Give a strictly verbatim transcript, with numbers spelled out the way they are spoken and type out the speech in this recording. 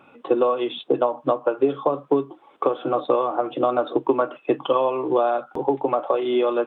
اطلاع اجتناب ناپذیر خواهد بود. کارشناسان همچنان از حکومت فدرال و حکومت‌های ایالتی